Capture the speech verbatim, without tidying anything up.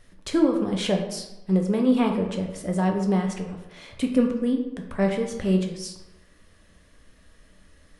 two of my shirts, and as many handkerchiefs as I was master of, to complete the precious pages.